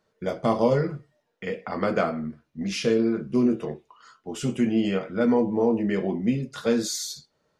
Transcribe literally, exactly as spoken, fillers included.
La parole est à Madame Michèle Bonneton, pour soutenir l'amendement numéro mille treize.